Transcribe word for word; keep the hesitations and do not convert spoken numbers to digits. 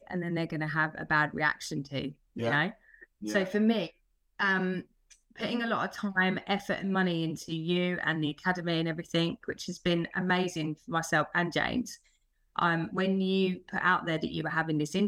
and then they're going to have a bad reaction to, you yeah. know? Yeah. So for me, um, putting a lot of time, effort and money into you and the academy and everything, which has been amazing for myself and James. Um, when you put out there that you were having this